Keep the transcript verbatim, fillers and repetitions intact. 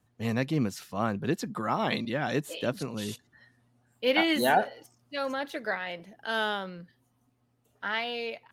Man, that game is fun, but it's a grind. Yeah, it's it, definitely. It is uh, yeah. so much a grind. Um, I